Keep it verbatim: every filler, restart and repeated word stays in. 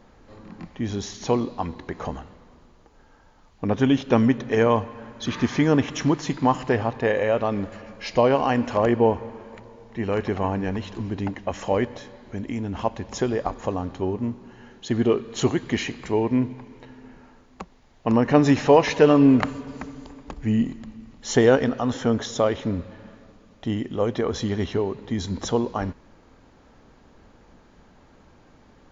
dieses Zollamt bekommen. Und natürlich, damit er sich die Finger nicht schmutzig machte, hatte er dann Steuereintreiber. Die Leute waren ja nicht unbedingt erfreut, wenn ihnen harte Zölle abverlangt wurden, sie wieder zurückgeschickt wurden. Und man kann sich vorstellen, wie sehr in Anführungszeichen die Leute aus Jericho diesen Zoll ein